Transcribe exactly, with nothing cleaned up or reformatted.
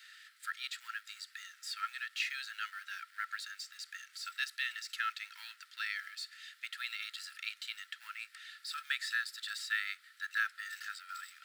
for each one of these bins. So I'm going to choose a number that represents this bin. So this bin is counting all of the players between the ages of eighteen and twenty, so it makes sense to just say that that bin has a value